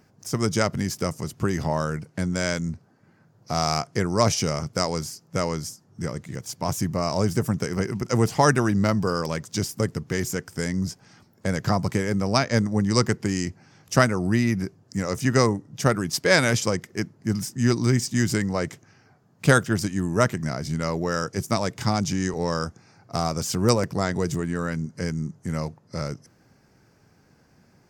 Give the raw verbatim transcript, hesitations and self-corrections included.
some of the Japanese stuff was pretty hard. And then uh, in Russia, that was that was you know, like you got spasiba, all these different things. Like, it was hard to remember, like just like the basic things, and it complicated. And the and when you look at the trying to read, you know, if you go try to read Spanish, like it, it's, you're at least using like characters that you recognize, you know, where it's not like kanji or uh, the Cyrillic language when you're in in you know. Uh,